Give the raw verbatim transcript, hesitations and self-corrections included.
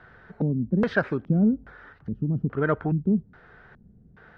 con tres social, que suma sus primeros puntos.